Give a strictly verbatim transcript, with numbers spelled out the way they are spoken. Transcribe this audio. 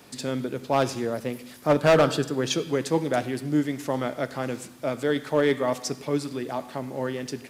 term, but applies here, I think. Part of the paradigm shift that we're, we're talking about here is moving from a, a kind of a very choreographed, supposedly outcome-oriented